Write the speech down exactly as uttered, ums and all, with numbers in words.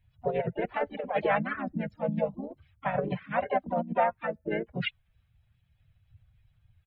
باید بپذیره وگرنه از نتانیاهو برای هر اقدامی در غزه پشت